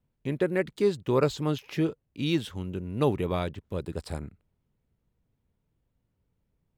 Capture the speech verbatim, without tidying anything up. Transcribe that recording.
Internet کِس دورس منز چھِ عیز ہُند نوٚو رٮ۪واج پٲدٕ گژھان۔